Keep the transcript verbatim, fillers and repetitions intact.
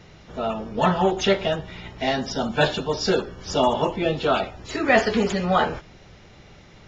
Uh, one whole chicken and some vegetable soup. So I hope you enjoy. Two recipes in one.